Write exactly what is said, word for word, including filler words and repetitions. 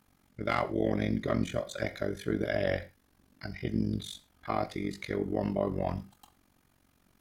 Without warning, gunshots echo through the air, and Hidden's party is killed one by one.